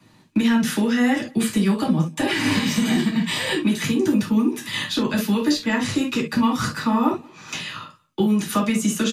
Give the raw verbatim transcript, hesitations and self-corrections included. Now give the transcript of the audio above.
Wir haben vorher auf der Yogamatte mit Kind und Hund schon eine Vorbesprechung gemacht. Und Fabi, es ist so